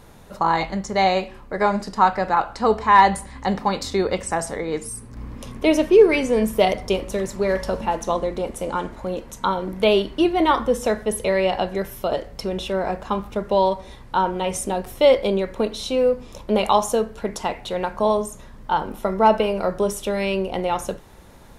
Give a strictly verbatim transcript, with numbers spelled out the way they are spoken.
And today we're going to talk about toe pads and pointe shoe accessories. There's a few reasons that dancers wear toe pads while they're dancing on pointe. Um, they even out the surface area of your foot to ensure a comfortable, um, nice snug fit in your pointe shoe, and they also protect your knuckles um, from rubbing or blistering, and they also